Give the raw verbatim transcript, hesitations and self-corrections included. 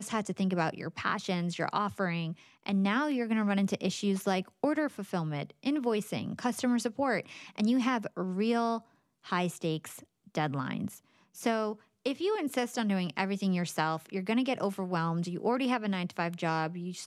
had to think about your passions, your offering, and now you're going to run into issues like order fulfillment, invoicing, customer support, and you have real high stakes deadlines. So if you insist on doing everything yourself, you're going to get overwhelmed. You already have a nine to five job. You